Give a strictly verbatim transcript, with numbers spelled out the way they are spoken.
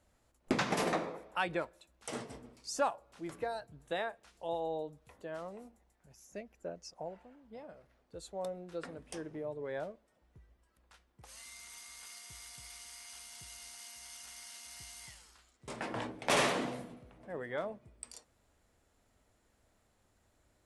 I don't. So we've got that all down. I think that's all of them. Yeah, this one doesn't appear to be all the way out. There we go.